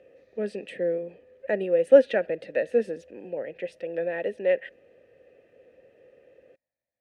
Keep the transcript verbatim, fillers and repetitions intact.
wasn't true. Anyways, let's jump into this. This is more interesting than that, isn't it?